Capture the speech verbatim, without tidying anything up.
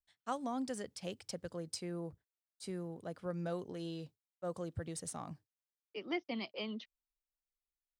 How long does it take typically to to, like, remotely vocally produce a song? Eh, listen, in